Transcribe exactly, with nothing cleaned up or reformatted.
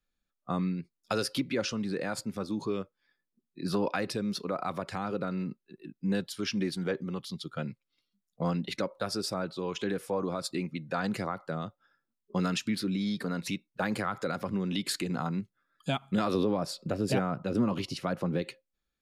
Ähm, also es gibt ja schon diese ersten Versuche, so Items oder Avatare dann ne, zwischen diesen Welten benutzen zu können. Und ich glaube, das ist halt so, stell dir vor, du hast irgendwie deinen Charakter und dann spielst du League und dann zieht dein Charakter einfach nur einen League-Skin an. Ja. Ne, also sowas. Das ist ja. ja, da sind wir noch richtig weit von weg.